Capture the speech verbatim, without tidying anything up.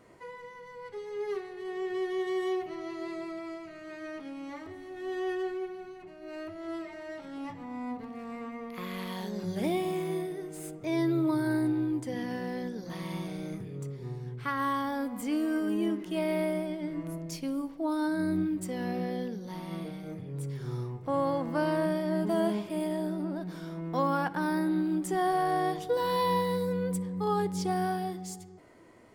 Alice in Wonderland, how do you get to Wonderland? Over the hill or under land, or just